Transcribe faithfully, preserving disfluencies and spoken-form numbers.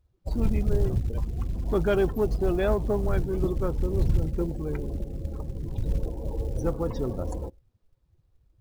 măsurile pe care pot să le iau, tocmai pentru ca să nu se întâmple zăpăcel de asta.